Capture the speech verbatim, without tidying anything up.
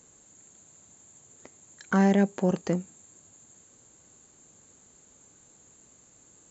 аэропорты